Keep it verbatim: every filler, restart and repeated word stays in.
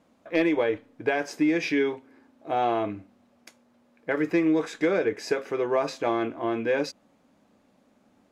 Anyway, that's the issue. Um, everything looks good except for the rust on, on this.